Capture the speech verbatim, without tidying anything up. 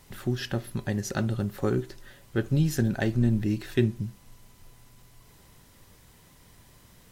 Fußstapfen eines anderen folgt, wird nie seinen eigenen Weg finden.